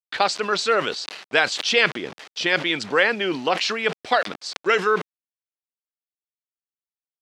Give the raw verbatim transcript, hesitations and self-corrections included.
customer service. That's Champion. Champion's brand new luxury apartments. River